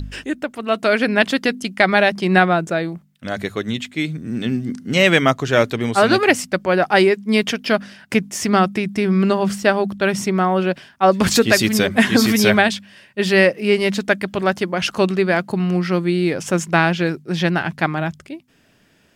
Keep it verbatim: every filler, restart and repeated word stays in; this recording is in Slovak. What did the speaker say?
Je to podľa toho, že na čo ťa tí kamaráti navádzajú. Nejaké chodničky? N- neviem, akože, ale to by musel... Ale dobre si to povedal. A je niečo, čo, keď si mal ty, ty mnoho vzťahov, ktoré si mal, že, alebo čo tisíce, tak vním, vnímaš, že je niečo také podľa teba škodlivé, ako mužovi sa zdá, že žena a kamarátky?